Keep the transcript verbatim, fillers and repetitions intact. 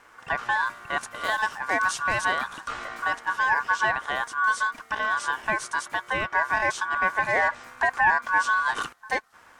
Het universum met vier gezelligheid muziek, prijzen, feesten, spendeerbewijzen en weer verleer. Pepper, muziek.